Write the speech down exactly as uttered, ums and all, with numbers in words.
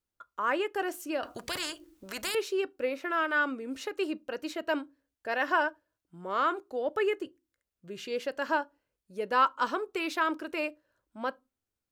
आयकरस्य उपरि विदेशीयप्रेषणानां विंशतिः प्रतिशतं करः मां कोपयति, विशेषतः यदा अहं तेषां कृते मत्